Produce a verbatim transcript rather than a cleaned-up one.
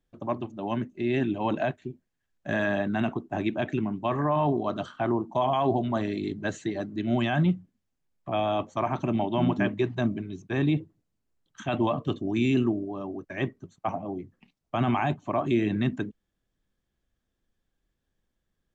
برضه في دوامه ايه اللي هو الاكل. آه ان انا كنت هجيب اكل من بره وادخله القاعه وهم ي- بس يقدموه يعني. فبصراحه كان الموضوع متعب جدا بالنسبه لي، خد وقت طويل و- وتعبت بصراحه قوي. فانا معاك في رايي ان انت